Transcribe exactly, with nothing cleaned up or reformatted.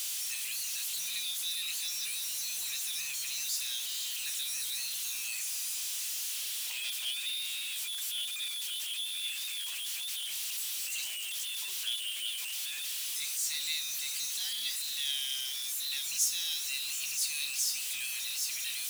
Excelente. ¿Qué tal la, la misa del inicio del ciclo en el seminario?